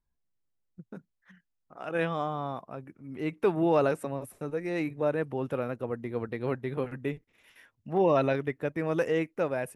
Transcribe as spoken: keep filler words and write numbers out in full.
अरे हाँ, अग- एक तो वो अलग समस्या था कि एक बार में बोलते रहना कबड्डी कबड्डी कबड्डी कबड्डी। वो अलग दिक्कत थी, मतलब एक तो वैसे